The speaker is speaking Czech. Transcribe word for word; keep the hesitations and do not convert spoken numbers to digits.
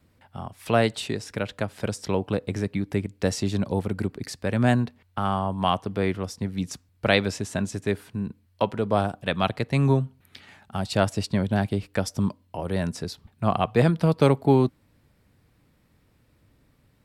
Uh, Fletch je zkrátka First Locally Executed Decision Over Group Experiment a má to být vlastně víc privacy sensitive obdoba remarketingu a částečně možná nějakých custom audiences. No a během tohoto roku